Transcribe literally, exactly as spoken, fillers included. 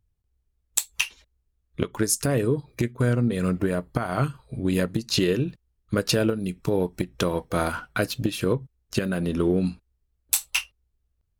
Lukristayo gikwero nino dwe apar wi abicel macalo ni po pi to pa Archbishop Janani Luum.